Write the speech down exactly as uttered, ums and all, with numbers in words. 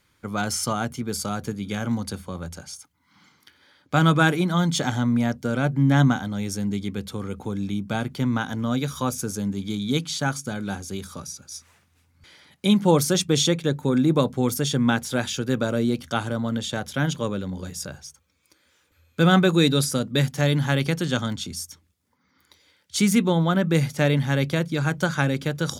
و از ساعتی به ساعت دیگر متفاوت است. بنابراین آنچه اهمیت دارد نه معنای زندگی به طور کلی، بلکه معنای خاص زندگی یک شخص در لحظه خاص است. این پرسش به شکل کلی با پرسش مطرح شده برای یک قهرمان شطرنج قابل مقایسه است. به من بگویید استاد، بهترین حرکت جهان چیست؟ چیزی به عنوان بهترین حرکت یا حتی حرکت